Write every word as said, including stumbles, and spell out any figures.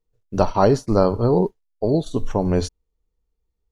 The highest level also promised